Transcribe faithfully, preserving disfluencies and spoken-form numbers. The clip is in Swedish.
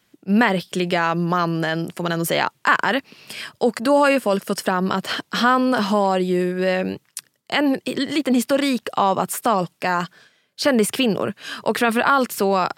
märkliga mannen, får man ändå säga, är. Och då har ju folk fått fram att han har ju en liten historik av att stalka kändiskvinnor. Och framförallt så